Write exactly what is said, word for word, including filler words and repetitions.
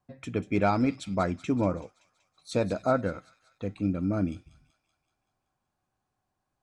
to the pyramids by tomorrow, said the other, taking the money.